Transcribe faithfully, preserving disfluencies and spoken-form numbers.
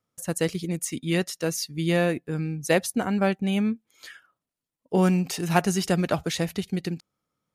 tatsächlich initiiert, dass wir ähm, selbst einen Anwalt nehmen und hatte sich damit auch beschäftigt mit dem